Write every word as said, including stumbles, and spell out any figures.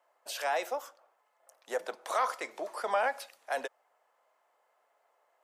Schrijver, je hebt een prachtig boek gemaakt en de